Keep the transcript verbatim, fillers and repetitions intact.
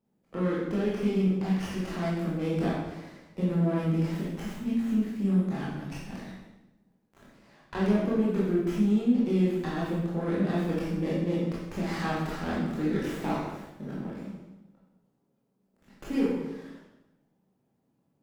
or dedicating extra time for makeup in the morning because it just makes you feel that much better. I don't believe the routine is as important as the commitment to have time for yourself in the morning. Two,